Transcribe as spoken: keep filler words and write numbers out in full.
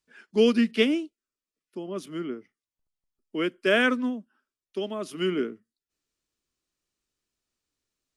Gol de quem? Thomas Müller. O eterno Thomas Müller.